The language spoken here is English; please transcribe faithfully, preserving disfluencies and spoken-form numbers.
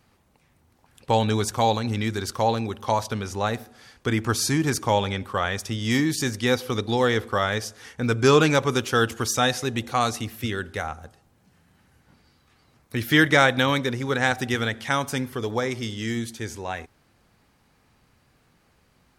Paul knew his calling. He knew that his calling would cost him his life, but he pursued his calling in Christ. He used his gifts for the glory of Christ and the building up of the church precisely because he feared God. He feared God knowing that he would have to give an accounting for the way he used his life.